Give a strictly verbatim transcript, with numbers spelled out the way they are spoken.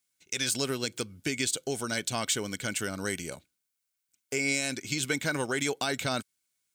It is literally like the biggest overnight talk show in the country on radio. And he's been kind of a radio icon.